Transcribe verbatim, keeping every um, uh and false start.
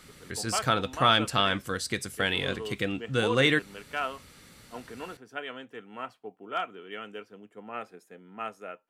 This is kind of the prime time for schizophrenia to kick in. The later... Aunque no necesariamente el más popular, debería venderse mucho más este Mazda